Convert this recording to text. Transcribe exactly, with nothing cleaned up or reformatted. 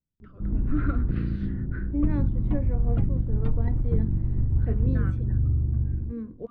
头痛。听上去确实和数学的关系很密切。嗯，我